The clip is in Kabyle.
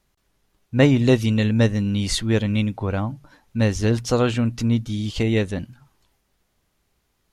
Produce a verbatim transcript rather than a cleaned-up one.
Ma yella d inelmaden n yiswiren ineggura, mazal ttrajun-ten-id yikayaden.